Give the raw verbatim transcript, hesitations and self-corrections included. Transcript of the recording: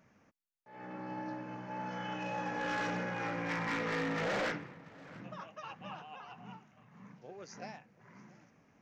What was that?